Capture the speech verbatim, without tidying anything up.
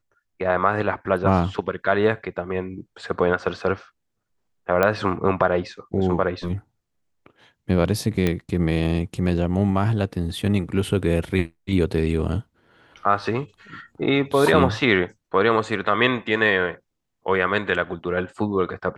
Y además de las playas Ah, súper cálidas que también se pueden hacer surf. La verdad es un, un paraíso, es un paraíso. uy. Me parece que, que me, que me llamó más la atención incluso que Río, te digo, ¿eh? Ah, sí. Y Sí, podríamos ir, podríamos ir. También tiene, obviamente, la cultura del fútbol que está